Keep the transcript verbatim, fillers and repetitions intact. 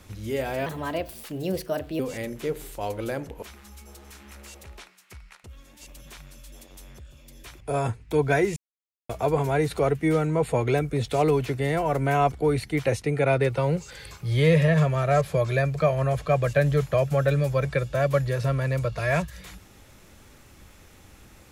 ये आया हमारे न्यू स्कॉर्पियो एन के फॉग लैंप। तो गाइज अब हमारी स्कॉर्पियो एन में फॉग लैंप इंस्टॉल हो चुके हैं और मैं आपको इसकी टेस्टिंग करा देता हूँ। ये है हमारा फॉग लैंप का ऑन ऑफ का बटन जो टॉप मॉडल में वर्क करता है, बट जैसा मैंने बताया